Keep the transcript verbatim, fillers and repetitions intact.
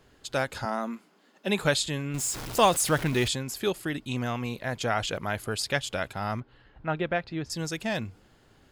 dot com. Any questions, thoughts, recommendations, feel free to email me at josh at my first sketch dot com, and I'll get back to you as soon as I can.